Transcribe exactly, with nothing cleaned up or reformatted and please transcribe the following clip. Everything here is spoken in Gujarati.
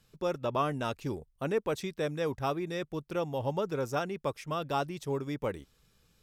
પર દબાણ નાખ્યું અને પછી તેમને ઉઠાવીને પુત્ર મોહમ્મદ રઝાની પક્ષમાં ગાદી છોડવી પડી.